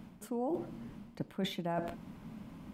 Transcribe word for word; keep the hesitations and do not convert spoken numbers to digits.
tool to push it up